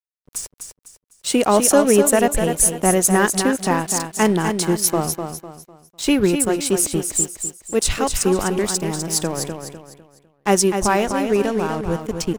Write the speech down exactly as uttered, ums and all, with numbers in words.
She also reads at a pace that is not too fast and not too slow. She reads like she speaks, which helps you understand the story. As you quietly read aloud with the teacher,